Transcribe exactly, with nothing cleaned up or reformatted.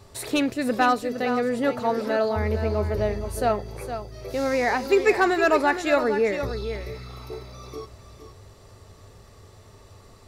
Just came through the Bowser thing. There was no common medal or anything over there. So, came over here. I think the common medal is actually over here.